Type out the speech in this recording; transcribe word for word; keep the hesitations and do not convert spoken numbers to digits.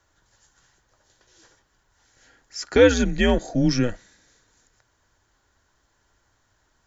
с каждым днем хуже